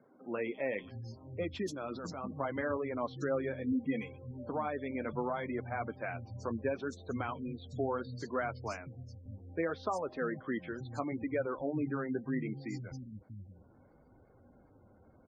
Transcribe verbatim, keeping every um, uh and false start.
Lay eggs. Echidnas are found primarily in Australia and New Guinea, thriving in a variety of habitats, from deserts to mountains, forests to grasslands. They are solitary creatures, coming together only during the breeding season.